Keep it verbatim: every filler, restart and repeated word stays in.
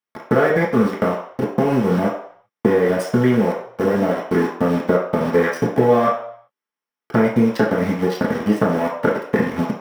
プライベートの時間ほとんどなくて、休みも取れないという感じだったので、そこは大変っちゃ大変でしたね。時差もあったりして、日本